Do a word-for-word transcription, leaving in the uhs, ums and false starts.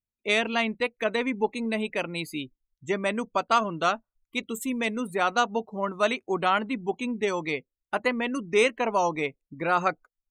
Airline 'ਤੇ ਕਦੇ ਵੀ booking ਨਹੀਂ ਕਰਨੀ ਸੀ ਜੇ ਮੈਨੂੰ ਪਤਾ ਹੁੰਦਾ ਕਿ ਤੁਸੀਂ ਮੈਨੂੰ ਜ਼ਿਆਦਾ ਬੁੱਕ ਹੋਣ ਵਾਲੀ ਉਡਾਣ ਦੀ ਬੁਕਿੰਗ ਦਿਉਗੇ ਅਤੇ ਮੈਨੂੰ ਦੇਰ ਕਰਵਾਓਗੇ। ਗ੍ਰਾਹਕ